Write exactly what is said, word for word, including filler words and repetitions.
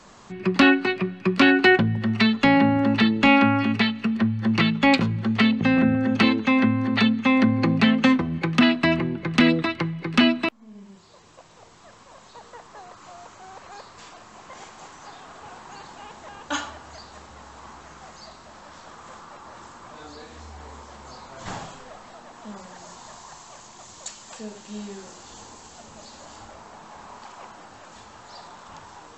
So cute.